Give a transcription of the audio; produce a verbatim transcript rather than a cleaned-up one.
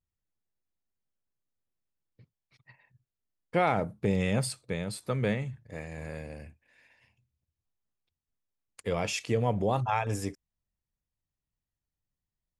Cara, penso, penso também. É, eu acho que é uma boa análise.